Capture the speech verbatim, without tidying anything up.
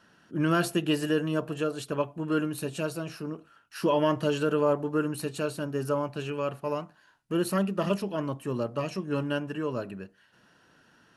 Üniversite gezilerini yapacağız. İşte bak bu bölümü seçersen şunu şu avantajları var. Bu bölümü seçersen dezavantajı var falan. Böyle sanki daha çok anlatıyorlar, daha çok yönlendiriyorlar gibi.